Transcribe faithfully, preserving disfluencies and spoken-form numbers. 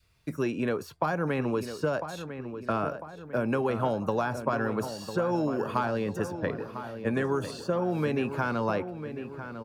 basically, you know, Spider-Man was you know, such, Spider-Man was uh, Spider-Man uh, No Way Home, the last Spider-Man was so highly anticipated, and there were so many kind of like